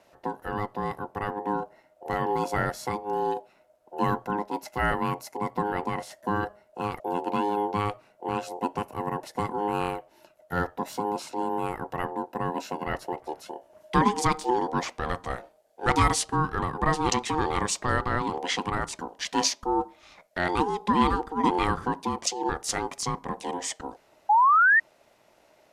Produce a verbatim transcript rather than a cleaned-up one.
ale to je opravdu velmi zásadní geopolitická věc, kde to Maďarsko je někde jinde než zbytek Evropské unie. A to si myslím je opravdu pro Visegrád smrtící. Tolik zatím, Luboš Pilete. Maďarsko, ale obrazně řečeno nerozkládá jen Visegrádskou čtyřku a není to jenom kvůli neochotě přijímat sankce proti Rusku.